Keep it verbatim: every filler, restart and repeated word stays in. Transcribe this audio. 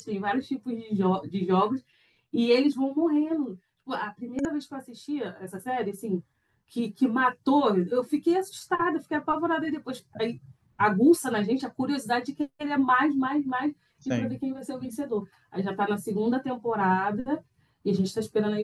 em vários tipos de, jo- de jogos, e eles vão morrendo. Tipo, a primeira vez que eu assistia essa série, assim, que, que matou, eu fiquei assustada, fiquei apavorada, e depois aí, aguça na gente a curiosidade de querer mais, mais, mais, e para ver quem vai ser o vencedor. Aí já está na segunda temporada, e a gente está esperando aí